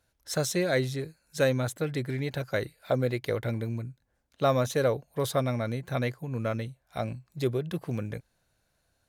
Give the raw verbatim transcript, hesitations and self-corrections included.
सासे आइजो जाय मास्टार डिग्रीनि थाखाय आमेरिकायाव थांदोंमोन, लामा सेराव रसा नांनानै थानायखौ नुनानै आं जोबोद दुखु मोनदों।